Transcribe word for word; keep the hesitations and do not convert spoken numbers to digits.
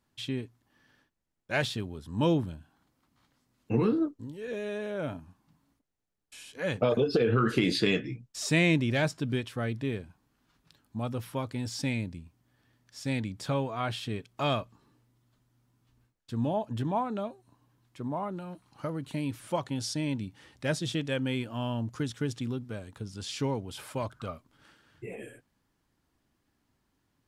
shit. That shit was moving. What? Yeah. Shit. Oh, they said Hurricane Sandy. Sandy, that's the bitch right there. Motherfucking Sandy. Sandy tore our shit up. Jamal, Jamar no. Jamar no. Hurricane fucking Sandy. That's the shit that made um Chris Christie look bad because the shore was fucked up. Yeah.